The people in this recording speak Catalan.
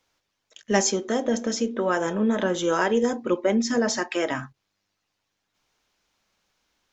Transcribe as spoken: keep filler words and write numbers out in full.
La ciutat està situada en una regió àrida propensa a la sequera.